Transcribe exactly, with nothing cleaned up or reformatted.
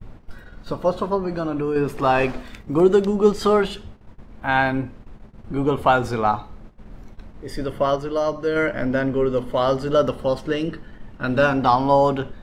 So first of all, we're gonna do is like go to the Google search and Google FileZilla. You see the FileZilla up there, and then go to the FileZilla, the first link, and then download